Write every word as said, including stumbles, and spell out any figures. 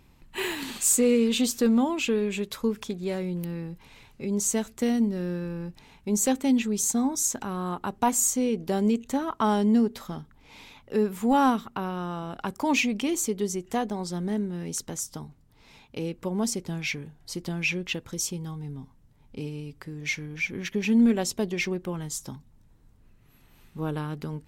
C'est justement, je, je trouve qu'il y a une, une, certaine, une certaine jouissance à, à passer d'un état à un autre, euh, voire à, à conjuguer ces deux états dans un même espace-temps. Et pour moi, c'est un jeu. C'est un jeu que j'apprécie énormément et que je, je, que je ne me lasse pas de jouer pour l'instant. Voilà, donc